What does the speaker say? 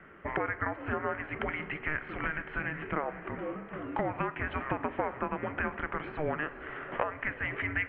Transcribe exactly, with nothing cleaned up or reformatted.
Fare grosse analisi politiche sulle elezioni di Trump, cosa che è già stata fatta da molte altre persone, anche se in fin dei